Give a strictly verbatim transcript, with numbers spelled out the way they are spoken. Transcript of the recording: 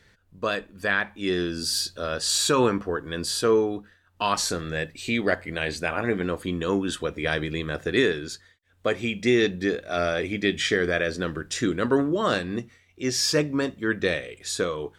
But that is uh, so important and so awesome that he recognized that. I don't even know if he knows what the Ivy Lee method is, but he did uh, he did share that as number two. Number one is segment your day. So